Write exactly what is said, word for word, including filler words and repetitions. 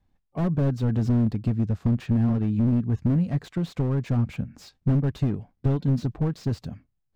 Our beds are designed to give you the functionality you need with many extra storage options. Number two, built-in support system.